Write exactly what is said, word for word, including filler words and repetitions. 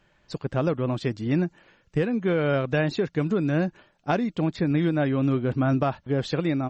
这回他老着弄些劲，这人个但是根本呢，阿里中期能有那有那个什么吧，个实力呢，